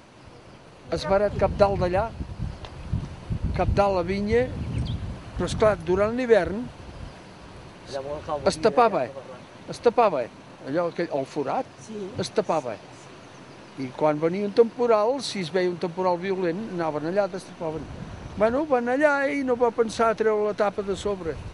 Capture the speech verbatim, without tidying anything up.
Esbarat cap dalt d'allà, cap dalt a Vinya, però esclar, durant l'hivern es tapava, es tapava, allò, el forat, es tapava. I quan venia un temporal, si es veia un temporal violent, anaven allà, destapaven. Bueno, van allà i no va pensar a treure la tapa de sobre.